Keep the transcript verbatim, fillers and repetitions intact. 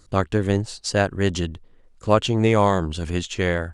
Doctor Vince sat rigid, clutching the arms of his chair.